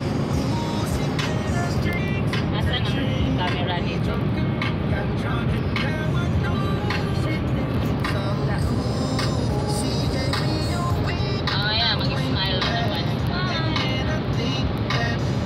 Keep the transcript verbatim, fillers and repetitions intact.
Nasaan ang camera dito?